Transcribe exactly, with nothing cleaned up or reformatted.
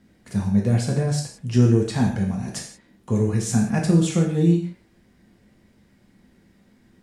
دهم درصد است جلوتر بماند. گروه صنعت استرالیایی